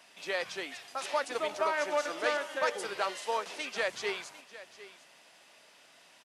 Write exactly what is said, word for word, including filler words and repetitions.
D J Cheese. That's quite enough introductions from me. Back to the dance floor. D J Cheese.